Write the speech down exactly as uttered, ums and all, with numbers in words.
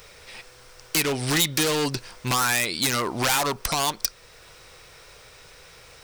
It'll rebuild my, you know, router prompt